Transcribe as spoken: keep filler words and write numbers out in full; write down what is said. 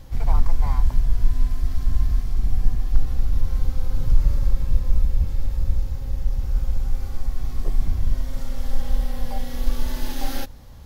Get on the map.